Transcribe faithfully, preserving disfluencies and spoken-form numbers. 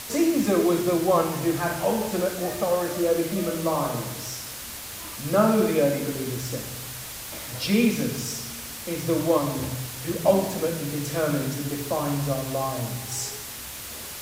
Caesar was the one who had ultimate authority over human lives. No, the early believers said. Jesus is the one who ultimately determines and defines our lives.